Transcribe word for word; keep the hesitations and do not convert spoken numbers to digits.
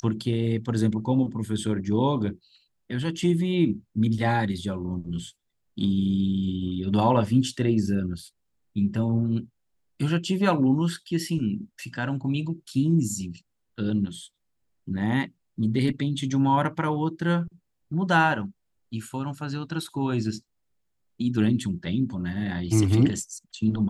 porque, por exemplo, como professor de yoga, eu já tive milhares de alunos e eu dou aula há vinte e três anos. Então, eu já tive alunos que, assim, ficaram comigo quinze anos, né? E, de repente, de uma hora para outra, mudaram e foram fazer outras coisas. E durante um tempo, né? Aí você fica Uhum. se sentindo